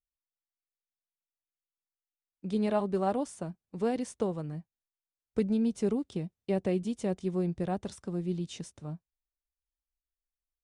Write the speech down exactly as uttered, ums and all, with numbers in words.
Генерал Белоросса, вы арестованы. Поднимите руки и отойдите от его императорского величества.